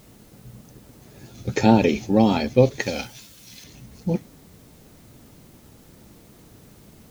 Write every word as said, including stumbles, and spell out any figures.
Bacardi, rye, vodka. What?